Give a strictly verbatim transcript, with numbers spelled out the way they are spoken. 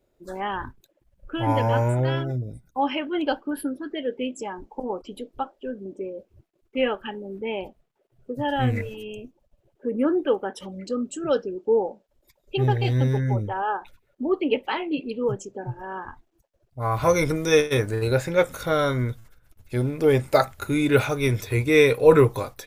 거야. 그런데 막상 아, 어, 해보니까 그 순서대로 되지 않고 뒤죽박죽 이제 되어 갔는데 그 음, 사람이 그 연도가 점점 줄어들고 생각했던 음. 것보다 모든 게 빨리 이루어지더라. 아, 하긴 근데 내가 생각한 연도에 딱 그 일을 하긴 되게 어려울 것 같아.